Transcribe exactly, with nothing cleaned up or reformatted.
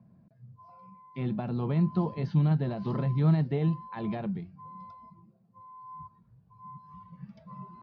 El Barlovento es una de las dos regiones del Algarve.